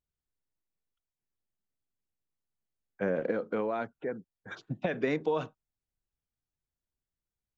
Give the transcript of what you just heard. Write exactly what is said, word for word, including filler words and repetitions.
É, eu, eu acho que é, é bem importante.